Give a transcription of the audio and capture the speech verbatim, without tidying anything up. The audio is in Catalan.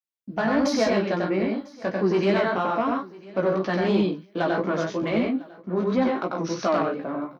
Va anunciar-li també que acudirien al Papa per obtenir la corresponent butlla apostòlica.